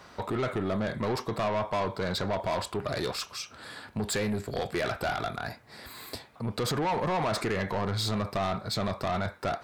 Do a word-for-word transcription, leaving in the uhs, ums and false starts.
Kyllä, kyllä. Me, me uskotaan vapauteen, se vapaus tulee joskus, mutta se ei nyt ole vielä täällä näin. Mutta tuossa ruomaiskirjeen kohdassa sanotaan, sanotaan, että